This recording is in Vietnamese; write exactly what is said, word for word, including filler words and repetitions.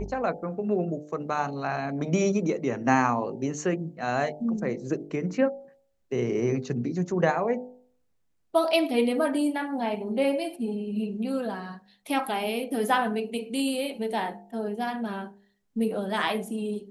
Thì chắc là cũng có mù một phần bàn là mình đi những địa điểm nào ở Biên Sinh ấy, cũng Ừ. phải dự kiến trước để chuẩn bị cho chu đáo ấy. Vâng, em thấy nếu mà đi năm ngày bốn đêm ấy thì hình như là theo cái thời gian mà mình định đi ấy với cả thời gian mà mình ở lại thì